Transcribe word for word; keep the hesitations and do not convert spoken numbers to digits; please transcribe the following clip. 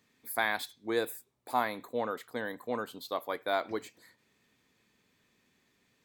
fast with pieing corners, clearing corners and stuff like that, which